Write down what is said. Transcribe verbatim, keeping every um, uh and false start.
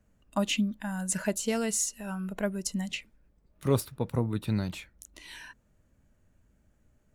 Очень э, захотелось э, попробовать иначе. Просто попробовать иначе.